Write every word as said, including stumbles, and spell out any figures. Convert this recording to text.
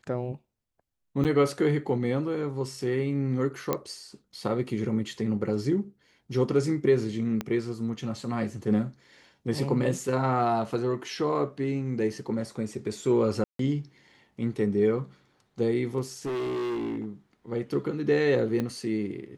Então, Um negócio que eu recomendo é você ir em workshops, sabe, que geralmente tem no Brasil, de outras empresas, de empresas multinacionais, entendeu? Daí você uhum, começa a fazer workshop, daí você começa a conhecer pessoas aí, entendeu? Daí você vai trocando ideia, vendo se